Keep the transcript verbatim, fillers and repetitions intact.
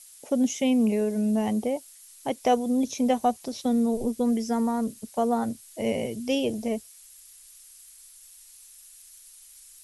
konuşayım diyorum ben de. Hatta bunun için de hafta sonu uzun bir zaman falan e, değil de